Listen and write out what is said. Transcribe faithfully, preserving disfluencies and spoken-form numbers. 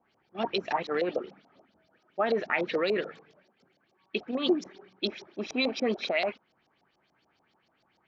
What is iterable? What is iterator? It means if, if you can check